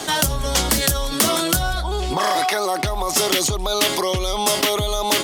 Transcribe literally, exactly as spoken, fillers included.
Que en la cama se resuelven los problemas, pero el amor